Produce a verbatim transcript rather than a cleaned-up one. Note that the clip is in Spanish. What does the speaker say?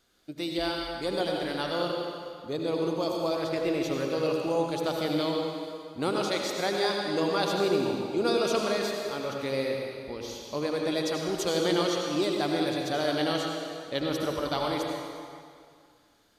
Viendo al entrenador, viendo el grupo de jugadores que tiene y sobre todo el juego que está haciendo, no nos extraña lo más mínimo. Y uno de los hombres a los que pues obviamente le echan mucho de menos y él también les echará de menos es nuestro protagonista.